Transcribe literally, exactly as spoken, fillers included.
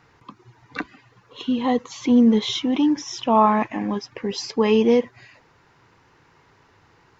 He had seen "The Shooting Star" and was persuaded.